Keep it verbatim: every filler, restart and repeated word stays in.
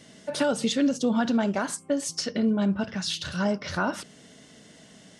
Klaus, wie schön, dass du heute mein Gast bist in meinem Podcast Strahlkraft.